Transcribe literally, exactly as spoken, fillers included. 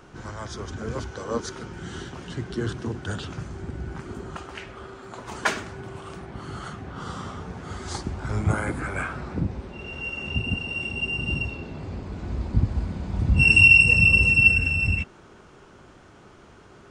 Ага, собственно, Авторадска, Чекехт отель. Знаю, когда.